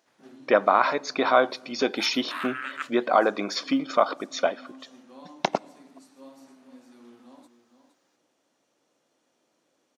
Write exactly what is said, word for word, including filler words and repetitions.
Der Wahrheitsgehalt dieser Geschichten wird allerdings vielfach bezweifelt.